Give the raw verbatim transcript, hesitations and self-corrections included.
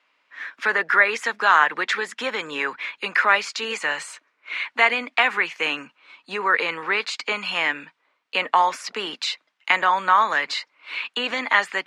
For the grace of God which was given you in Christ Jesus, that in everything you were enriched in him, in all speech and all knowledge, even as the